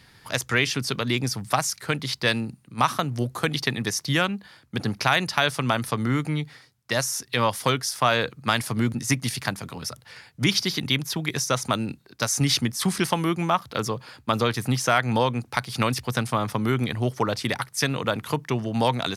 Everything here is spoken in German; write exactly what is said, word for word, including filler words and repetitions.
aspirational zu überlegen, so was könnte ich denn machen, wo könnte ich denn investieren mit einem kleinen Teil von meinem Vermögen, das im Erfolgsfall mein Vermögen signifikant vergrößert. Wichtig in dem Zuge ist, dass man das nicht mit zu viel Vermögen macht. Also man sollte jetzt nicht sagen, morgen packe ich neunzig Prozent von meinem Vermögen in hochvolatile Aktien oder in Krypto, wo morgen alles